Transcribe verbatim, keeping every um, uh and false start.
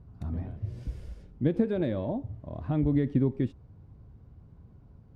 아멘. 몇 해 전에요, 어, 한국의 기독교